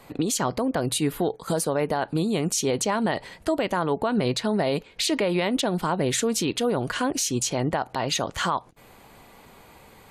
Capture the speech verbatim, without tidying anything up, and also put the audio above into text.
米晓东等巨富和所谓的民营企业家们，都被大陆官媒称为是给原政法委书记周永康洗钱的白手套。